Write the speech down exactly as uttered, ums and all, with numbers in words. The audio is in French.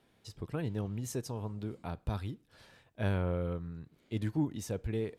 Francis Poquelin, il est né en mille sept cent vingt-deux à Paris. Euh, et du coup, il s'appelait